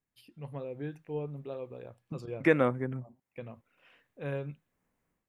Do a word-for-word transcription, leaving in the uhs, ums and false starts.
nochmal erwählt worden und bla bla bla, ja. Also ja. Genau, genau. Genau. Ähm,